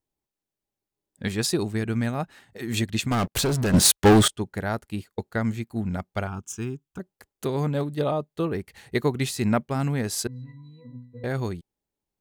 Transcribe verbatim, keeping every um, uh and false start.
Že si uvědomila, že když má přes den spoustu krátkých okamžiků na práci, tak toho neudělá tolik, jako když si naplánuje sezení, u kterého